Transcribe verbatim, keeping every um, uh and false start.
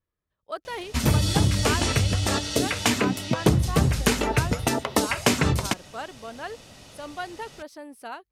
ओतहि पल्लव काल मे शास्त्रक आगमानुसार ससुराल सँ विवाहक आधार पर बनल संबंधक प्रशंसा